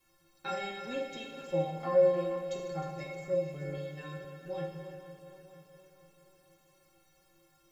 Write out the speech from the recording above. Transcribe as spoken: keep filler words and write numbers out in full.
I am waiting for Arlen to come back from Marina One.